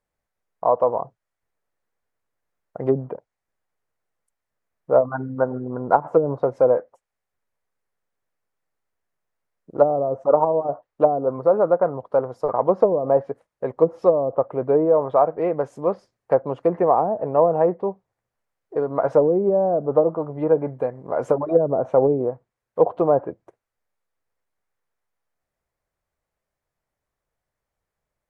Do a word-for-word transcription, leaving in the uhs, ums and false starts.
اه طبعا. جدا. ده من من من احسن المسلسلات. لا لا الصراحة هو لا لا، المسلسل ده كان مختلف الصراحة. بص هو ماشي، القصة تقليدية ومش عارف ايه، بس بص كانت مشكلتي معاه ان هو نهايته مأساوية بدرجة كبيرة جدا، مأساوية مأساوية. أخته ماتت.